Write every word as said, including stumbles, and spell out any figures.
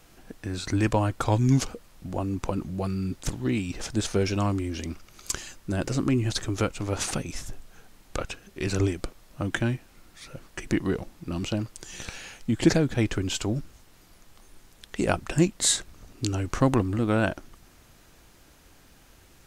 is libiconv one point one three for this version I'm using. Now it doesn't mean you have to convert to the faith, but it is a lib, okay? So keep it real, you know what I'm saying? You click OK to install. It updates, no problem, look at that.